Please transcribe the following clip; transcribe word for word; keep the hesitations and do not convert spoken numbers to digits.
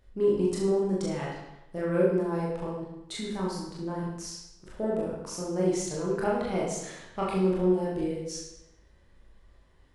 Meet me to mourn the dead. They rode nigh upon two thousand knights, with hauberks unlaced and uncovered heads, plucking upon their beards.